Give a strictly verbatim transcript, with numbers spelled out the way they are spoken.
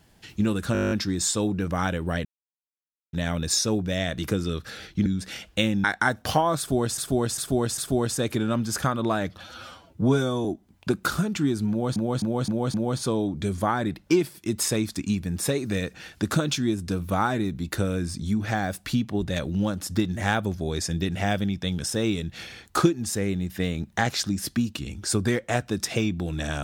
You know, the country is so divided right now, and it's so bad because of you know, and I, I paused for for for for a second, and I'm just kind of like, well, the country is more more more more more so divided, if it's safe to even say that. The country is divided because you have people that once didn't have a voice and didn't have anything to say and couldn't say anything actually speaking. So they're at the table now.